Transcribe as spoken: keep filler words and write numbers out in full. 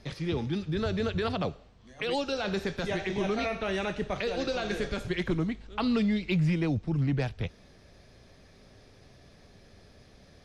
extirpé moom dina dina dina fa daw. et au-delà de cet aspect économique et au-delà de cet aspect économique am na ñuy exilé wu pour liberté.